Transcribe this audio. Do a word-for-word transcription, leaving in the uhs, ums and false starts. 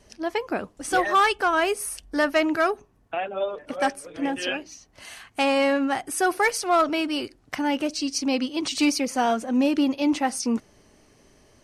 Lavengro. So yes. Hi guys, Lavengro. Hello. If that's Hello. pronounced right. Um, so first of all, maybe can I get you to maybe introduce yourselves and maybe an interesting